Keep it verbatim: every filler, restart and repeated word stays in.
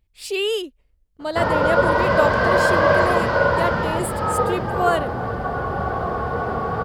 शी! मला देण्यापूर्वी डॉक्टर शिंकले त्या टेस्ट स्ट्रिपवर.